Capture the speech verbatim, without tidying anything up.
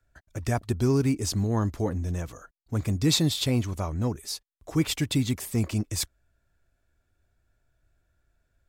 Adaptability is more important than ever. When conditions change without notice, quick strategic thinking is